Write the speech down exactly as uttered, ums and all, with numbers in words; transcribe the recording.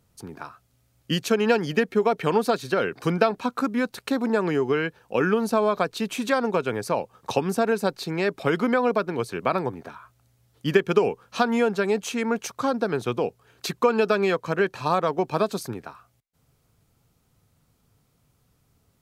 이천이 년 이 대표가 변호사 시절 분당 파크뷰 특혜 분양 의혹을 언론사와 같이 취재하는 과정에서 검사를 사칭해 벌금형을 받은 것을 말한 겁니다. 이 대표도 한 위원장의 취임을 축하한다면서도 집권 여당의 역할을 다하라고 받아쳤습니다.